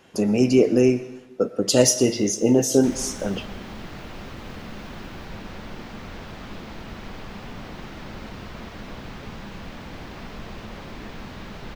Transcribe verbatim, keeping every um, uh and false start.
immediately, but protested his innocence and